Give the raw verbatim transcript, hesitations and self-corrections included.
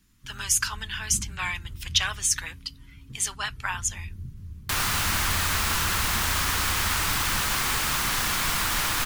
The most common host environment for JavaScript is a web browser.